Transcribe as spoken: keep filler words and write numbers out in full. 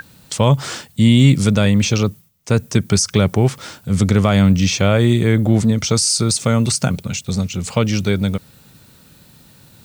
I wydaje mi się, że te typy sklepów wygrywają dzisiaj głównie przez swoją dostępność. To znaczy wchodzisz do jednego